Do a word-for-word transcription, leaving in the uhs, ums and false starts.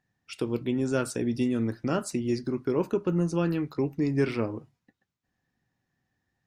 что в Организации Объединенных Наций есть группировка под названием «крупные державы».